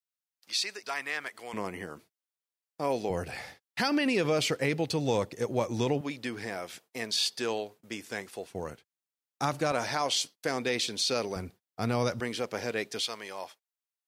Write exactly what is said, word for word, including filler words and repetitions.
You see the dynamic going on here. Oh, Lord. How many of us are able to look at what little we do have and still be thankful for it? I've got a house foundation settling. I know that brings up a headache to some of y'all.